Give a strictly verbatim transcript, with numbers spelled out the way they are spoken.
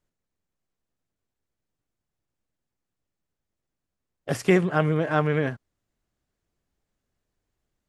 Es que a mí, me- a mí me,